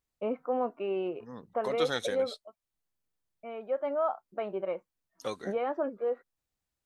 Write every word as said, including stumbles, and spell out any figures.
Es como que Mm, tal ¿Cuántos vez años ellos, tienes? eh, yo tengo veintitrés, Ok. llegan solicitudes